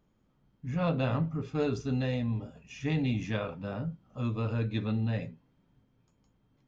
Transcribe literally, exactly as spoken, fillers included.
Jardin prefers the name Jenny Jardin over her given name.